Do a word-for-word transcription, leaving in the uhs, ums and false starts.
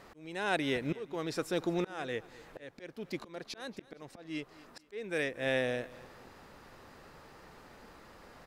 luminarie, noi come amministrazione comunale, eh, per tutti i commercianti, per non fargli spendere eh,